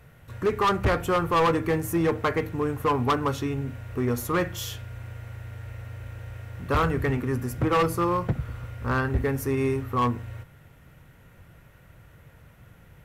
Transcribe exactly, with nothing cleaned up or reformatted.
Click on capture and forward. You can see your packet moving from one machine to your switch. Done. You can increase the speed also, and you can see from